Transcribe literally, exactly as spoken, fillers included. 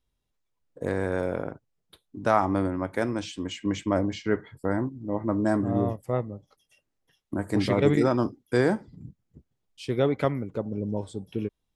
آه، دعم من المكان، مش مش مش مش ربح، فاهم؟ لو احنا بنعمل يوم. اه فاهمك. لكن بعد كده وشيجابي، انا ايه. شيجابي كمل كمل لما وصلت له.